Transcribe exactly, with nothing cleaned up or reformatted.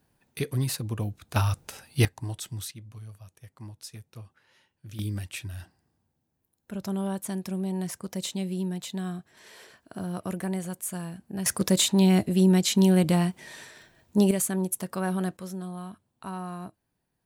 I oni se budou ptát, jak moc musí bojovat, jak moc je to výjimečné. Protonové centrum je neskutečně výjimečná uh, organizace, neskutečně výjimeční lidé. Nikde jsem nic takového nepoznala a